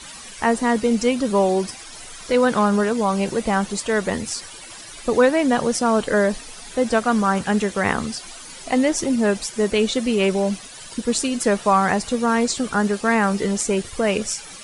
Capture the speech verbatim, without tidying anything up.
as had been digged of old, they went onward along it without disturbance. But where they met with solid earth, they dug a mine underground, and this in hopes that they should be able to proceed so far as to rise from underground in a safe place,